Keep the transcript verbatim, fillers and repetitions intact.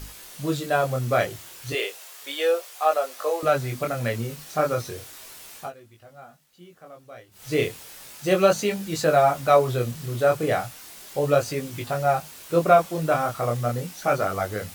बुजिना मोनबाय जे बियो आनन्दखौ लाजि फोनांनायनि साजासो आरो बिथाङा थि खालामबाय जे जेब्लासिम इसोरा गावजों नुजाफैया अब्लासिम बिथाङा गोब्राब उनदाहा खालामनानै साजा लागोन।